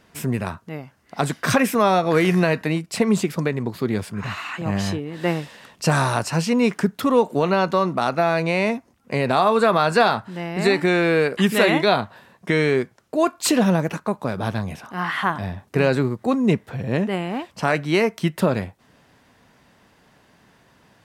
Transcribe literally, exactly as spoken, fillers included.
맞습니다. 네. 아주 카리스마가 왜 있나 했더니 최민식 선배님 목소리였습니다. 아, 역시. 네. 네. 자, 자신이 그토록 원하던 마당에 예, 나오자마자 네. 이제 그 잎사귀가 네. 그 꽃을 하나 딱 꺾어요, 마당에서. 아하. 예, 그래가지고 그 꽃잎을 네. 자기의 깃털에